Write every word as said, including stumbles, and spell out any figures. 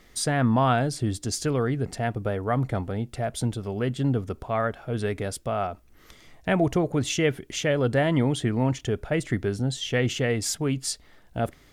Sam Myers, whose distillery, the Tampa Bay Rum Company, taps into the legend of the pirate Jose Gaspar. And we'll talk with chef Shayla Daniels, who launched her pastry business, Shay Shay's Sweets, after